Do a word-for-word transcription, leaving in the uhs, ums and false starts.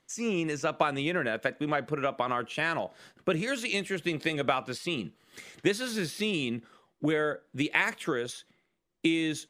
scene is up on the internet. In fact, we might put it up on our channel. But here's the interesting thing about the scene. This is a scene where the actress is